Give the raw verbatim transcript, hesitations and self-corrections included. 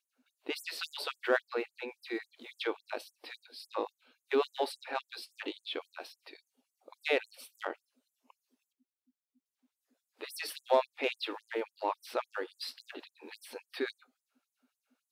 this is also directly linked to your job test too, so it will also help you study job test too. Okay, let's start. This is one page of Radiant block summary you studied in lesson two.